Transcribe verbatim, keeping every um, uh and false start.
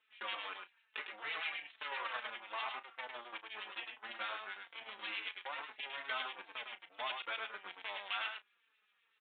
showing making real league still having a lot of performers with the leading rebounders in the league. If you want to see rebounding, it's going to be much better than we saw last